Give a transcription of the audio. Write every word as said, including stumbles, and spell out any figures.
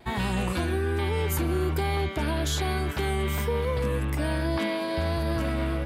宽容足够把伤痕覆盖。